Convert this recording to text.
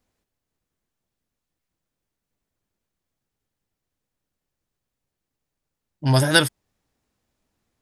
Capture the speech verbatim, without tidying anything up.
اما تحضر.